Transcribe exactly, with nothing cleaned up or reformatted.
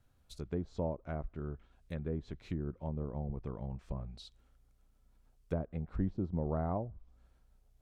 that they sought after and they secured on their own with their own funds. That increases morale.